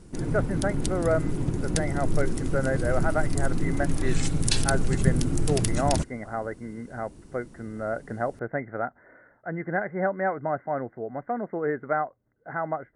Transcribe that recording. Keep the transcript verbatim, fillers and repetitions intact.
Justin, thanks for, um, for saying how folks can donate there. I have actually had a few messages as we've been talking, asking how they can, how folk can uh, can help. So thank you for that. And you can actually help me out with my final thought. My final thought is about how much